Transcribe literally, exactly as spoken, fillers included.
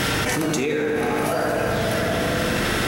Oh dear.